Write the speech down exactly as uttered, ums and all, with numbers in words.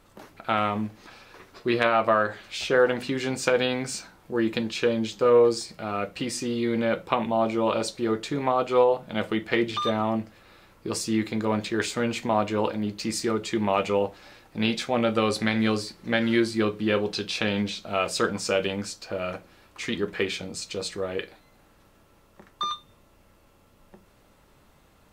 Um, we have our shared infusion settings where you can change those, uh, P C unit, pump module, S p O two module, and if we page down, you'll see you can go into your syringe module and E T C O two module, and each one of those menus, menus you'll be able to change uh, certain settings to treat your patients just right.